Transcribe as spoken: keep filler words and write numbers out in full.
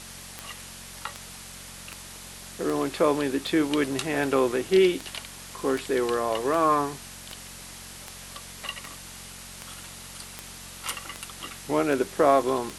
Everyone told me the tube wouldn't handle the heat. Of course, they were all wrong. One of the problem